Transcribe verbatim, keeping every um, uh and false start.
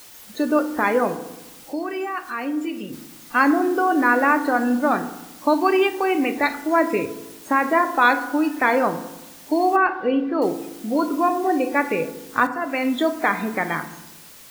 ᱢᱩᱪᱟᱹᱫᱚᱜ ᱛᱟᱭᱚᱢ ᱠᱳᱨᱮᱭᱟ ᱟᱹᱭᱤᱱᱡᱤᱵᱤ ᱟᱱᱚᱱᱫᱚ ᱱᱟᱞᱟ ᱪᱚᱱᱫᱨᱚᱱ ᱠᱷᱚᱵᱚᱨᱤᱭᱟᱹ ᱠᱚᱭ ᱢᱮᱛᱟᱫ ᱠᱚᱣᱟ ᱡᱮ ᱥᱟᱡᱟ ᱯᱟᱥ ᱦᱩᱭ ᱛᱟᱭᱚᱢ ᱠᱳᱣᱟᱜ ᱟᱹᱭᱠᱟᱹᱣ ᱵᱳধগম্য ᱞᱮᱠᱟᱛᱮ ᱟᱥᱟᱵᱮᱧᱡᱚᱠ ᱛᱟᱦᱮᱸ ᱠᱟᱱᱟ ᱾